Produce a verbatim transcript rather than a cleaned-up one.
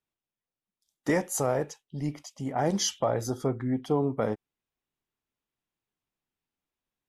Derzeit liegt die Einspeisevergütung bei